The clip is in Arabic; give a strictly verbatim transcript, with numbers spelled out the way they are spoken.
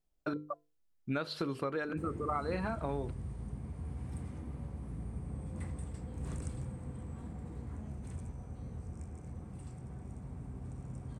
نفس الطريقه اللي انت بتقول عليها اهو.